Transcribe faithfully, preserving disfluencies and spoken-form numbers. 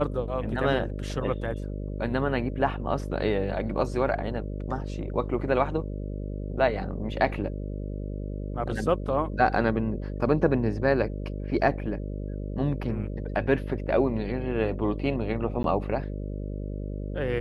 برضه اه بتتعمل انما بالشوربه بتاعتها. انما انا اجيب لحمه اصلا، إيه، اجيب قصدي ورق عنب محشي واكله كده لوحده، لا يعني مش اكله. ما انا بالظبط اه. لا انا بن... طب انت بالنسبه لك في اكله ممكن مم. تبقى بيرفكت قوي من غير بروتين، من غير لحوم او فراخ؟